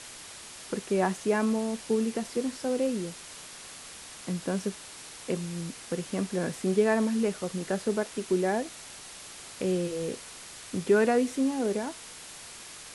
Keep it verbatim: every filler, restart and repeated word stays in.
porque hacíamos publicaciones sobre ello. Entonces, em, por ejemplo, sin llegar más lejos, mi caso particular, eh, yo era diseñadora